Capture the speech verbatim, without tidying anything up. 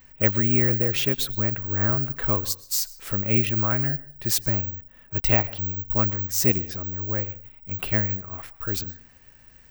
Every year their ships went round the coasts from Asia Minor to Spain, attacking and plundering cities on their way and carrying off prisoners.